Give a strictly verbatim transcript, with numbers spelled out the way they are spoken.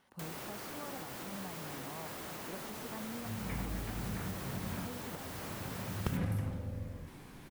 벌써 시월에 왔단 말이에요. 이렇게 시간이 흘렀는데